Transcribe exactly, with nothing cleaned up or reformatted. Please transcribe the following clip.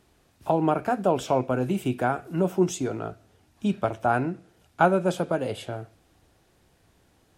El mercat del sòl per edificar no funciona i, per tant, ha de desaparèixer.